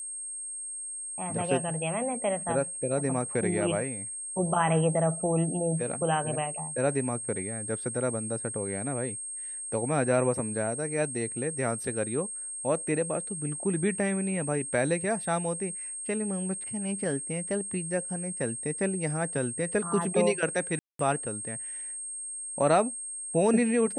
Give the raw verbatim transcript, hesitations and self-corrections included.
जब ऐसा से क्या कर दिया मैंने तेरे तेरा साथ? तेरा ऐसा दिमाग फिर गया फूल, भाई। गुब्बारे की तरह फूल मुंह तेरा फुला के तेरा बैठा है। तेरा दिमाग फिर गया है जब से तेरा बंदा सेट हो गया है ना भाई। तो मैं हजार बार समझाया था कि यार देख ले ध्यान से करियो। और तेरे पास तो बिल्कुल भी टाइम नहीं है भाई। पहले क्या शाम होती, चल मोमोज खाने चलते हैं, चल पिज्जा खाने चलते हैं, चल यहाँ चलते हैं, चल कुछ हाँ भी तो नहीं करते हैं, फिर बाहर चलते हैं। और अब फोन ही नहीं